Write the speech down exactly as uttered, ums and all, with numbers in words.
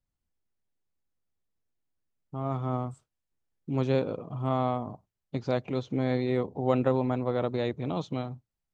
हाँ हाँ। मुझे हाँ, एग्जैक्टली exactly, उसमें ये वंडर वुमन वगैरह भी आई थी ना उसमें।